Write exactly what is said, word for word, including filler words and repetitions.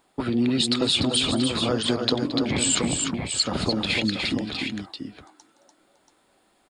Une illustration sur un ouvrage datant du sous sa forme définitive.